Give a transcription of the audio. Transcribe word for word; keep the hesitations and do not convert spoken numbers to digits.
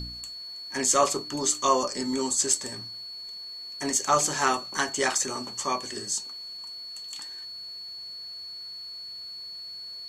and it also boosts our immune system, and it also have antioxidant properties.